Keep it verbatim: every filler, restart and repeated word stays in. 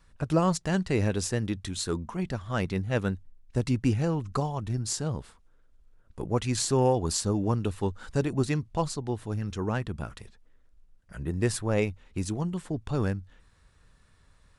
At last Dante had ascended to so great a height in heaven that he beheld God himself. But what he saw was so wonderful that it was impossible for him to write about it. And in this way his wonderful poem